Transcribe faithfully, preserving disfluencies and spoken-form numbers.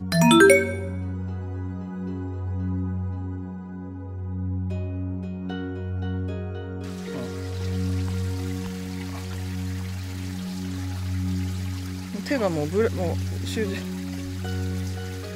手がもうぶれもう集中。